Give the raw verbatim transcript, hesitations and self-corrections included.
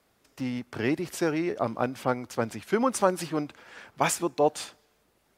die Predigtserie am Anfang zwanzig fünfundzwanzig und was wird dort